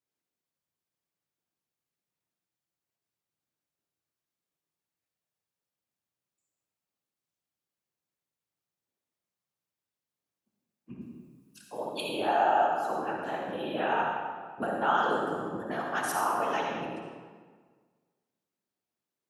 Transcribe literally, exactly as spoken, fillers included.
Ủa, vậy, ờ, không làm thêm thì, ờ, bên đó lương của mình ở Hòa So với lại